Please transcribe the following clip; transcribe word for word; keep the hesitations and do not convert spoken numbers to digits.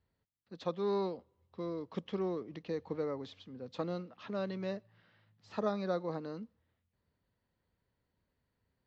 저도 그 겉으로 이렇게 고백하고 싶습니다. 저는 하나님의 사랑이라고 하는